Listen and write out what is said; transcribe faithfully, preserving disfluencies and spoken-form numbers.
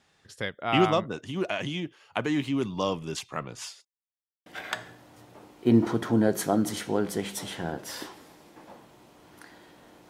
Mixtape. Um, he would love that. He would. Uh, he. I bet you he would love this premise. Input hundertzwanzig Volt, sechzig Hertz.